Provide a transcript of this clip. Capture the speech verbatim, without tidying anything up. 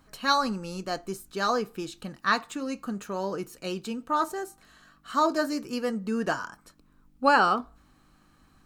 telling me that this jellyfish can actually control its aging process. How does it even do that? Well,